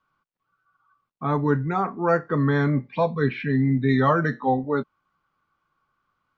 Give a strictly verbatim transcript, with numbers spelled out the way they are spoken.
I would not recommend publishing the article with